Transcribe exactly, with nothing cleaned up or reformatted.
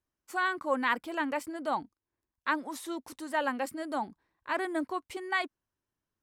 बिफाआ आंखौ नारखेलांगासिनो दं। आं उसु खुथु जालांगासिनो दं आरो नोंखौ फिन नाय